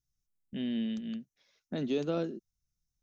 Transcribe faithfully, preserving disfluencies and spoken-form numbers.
嗯，那你觉得